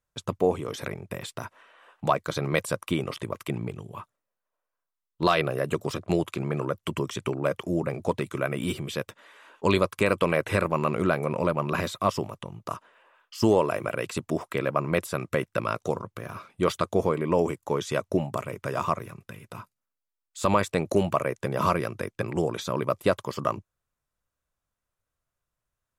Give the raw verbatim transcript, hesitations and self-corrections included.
pohjoisrinteestä, vaikka sen metsät kiinnostivatkin minua. Laina ja jokuset muutkin minulle tutuiksi tulleet uuden kotikyläni ihmiset olivat kertoneet Hervannan Ylängön olevan lähes asumatonta, suoläimäreiksi puhkeilevan metsän peittämää korpea, josta kohoili louhikkoisia kumpareita ja harjanteita. Samaisten kumpareitten ja harjanteitten luolissa olivat jatkosodan